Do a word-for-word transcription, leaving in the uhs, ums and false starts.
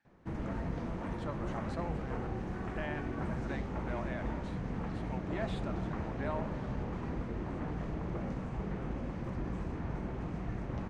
Zo, daar gaan we het zo over hebben. En het rekenmodel ergens. Dat is O P S, dat is een model.